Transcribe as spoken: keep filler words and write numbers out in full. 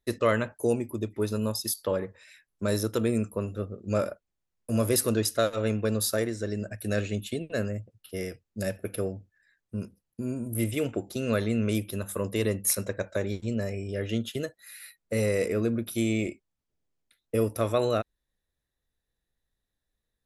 se torna cômico depois na nossa história. Mas eu também, quando uma, uma vez quando eu estava em Buenos Aires, ali na- aqui na Argentina, né, que é na época que eu hum, hum, vivi um pouquinho ali meio que na fronteira entre Santa Catarina e Argentina, é, eu lembro que eu estava lá